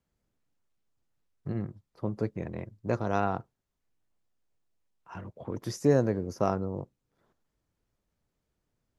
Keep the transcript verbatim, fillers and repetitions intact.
うん。その時がね。だから、あの、こいつ失礼なんだけどさ、あの、